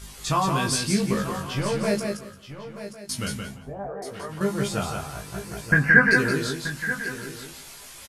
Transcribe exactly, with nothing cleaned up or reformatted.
Thomas Huber, Joe Smith from Riverside. Contributors. Contributors.